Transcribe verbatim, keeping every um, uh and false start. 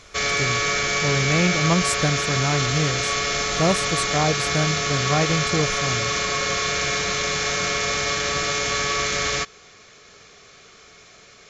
or remained amongst them for nine years, thus describes them when writing to a friend.